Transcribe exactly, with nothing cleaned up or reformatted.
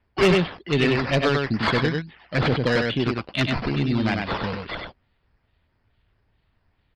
if it is ever considered as a therapeutic entity in the United States.